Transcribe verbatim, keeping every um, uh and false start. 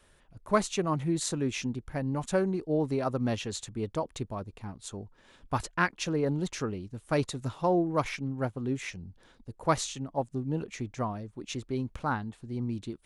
a question on whose solution depend not only all the other measures to be adopted by the Council, but actually and literally the fate of the whole Russian Revolution, the question of the military drive which is being planned for the immediate